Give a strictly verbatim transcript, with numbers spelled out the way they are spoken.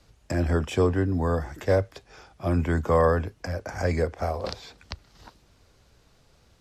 and her children were kept under guard at Haga Palace.